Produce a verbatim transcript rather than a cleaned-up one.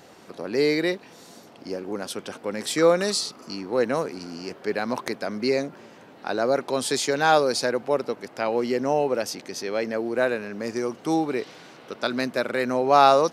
Porto Alegre y algunas otras conexiones, y bueno, y esperamos que también, al haber concesionado ese aeropuerto que está hoy en obras y que se va a inaugurar en el mes de octubre, totalmente renovado,